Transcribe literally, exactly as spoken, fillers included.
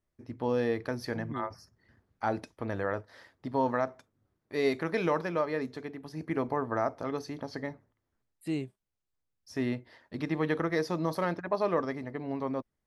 tipo de canciones Ujú. más alt, ponele, ¿verdad? Tipo Brat, eh, creo que Lorde lo había dicho que tipo se inspiró por Brat, algo así, no sé qué. Sí, Sí, y que tipo yo creo que eso no solamente le pasó a Lorde, sino que un montón de